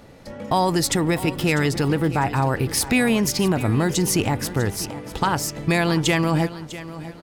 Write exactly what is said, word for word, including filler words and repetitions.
All this terrific care is delivered by our experienced team of emergency experts. Plus, Maryland General has